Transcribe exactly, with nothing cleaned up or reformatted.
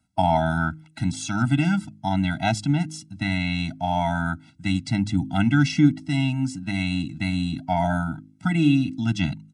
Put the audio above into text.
are conservative on their estimates. They are they tend to undershoot things. They they are pretty legit.